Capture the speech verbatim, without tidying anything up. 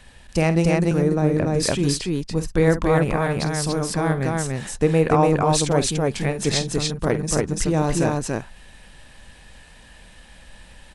Standing in the grey light of the street, with bare body arms and soiled garments, they made all the more striking transition from the brightness of the piazza.